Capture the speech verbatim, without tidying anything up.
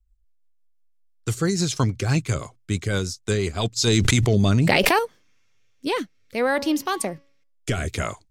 The phrase is from Geico because they help save people money. Geico? Yeah, they were our team sponsor. Geico.